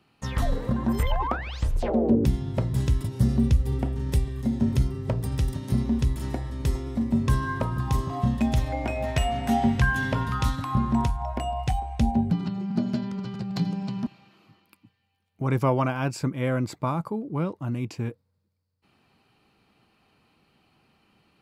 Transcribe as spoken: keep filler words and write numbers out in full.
What if I want to add some air and sparkle? Well, I need to